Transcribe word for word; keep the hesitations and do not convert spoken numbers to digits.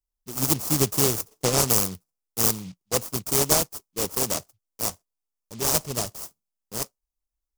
you can see the tears forming in, what's the tear duct? The tear duct, yeah. And the aqueduct, yep.